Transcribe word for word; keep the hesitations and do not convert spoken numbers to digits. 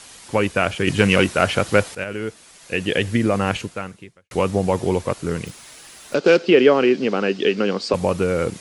kvalitásait, zsenialitását vette elő, egy, egy villanás után képes volt bombagólokat lőni. Hát Thierry Henry nyilván egy, egy nagyon szabad